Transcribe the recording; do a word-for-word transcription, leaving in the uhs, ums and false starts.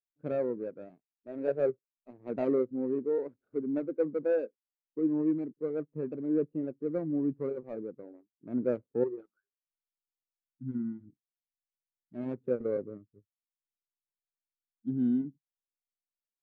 खराब हो गया था। मैंने कहा सर हटा लो इस मूवी को। फिर मैं तो कल पता है कोई मूवी मेरे को अगर थिएटर में भी अच्छी नहीं लगती है तो मूवी छोड़ के भाग जाता हूँ मैं। मैंने कहा हो गया। हम्म। मैंने कहा चलो अब यहाँ से। हम्म।